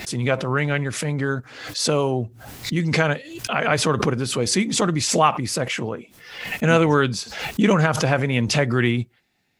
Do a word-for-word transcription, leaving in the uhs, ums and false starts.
and you got the ring on your finger. So you can kind of, I, I sort of put it this way. So you can sort of be sloppy sexually. In other words, you don't have to have any integrity.